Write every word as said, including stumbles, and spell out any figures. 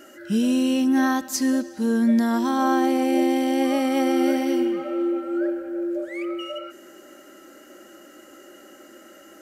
이가 츠푸나에